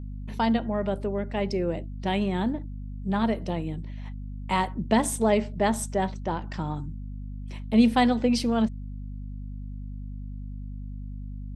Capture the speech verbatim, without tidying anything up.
Find out more about the work I do at Diane, not at Diane, at best life best death dot com. Any final things you want to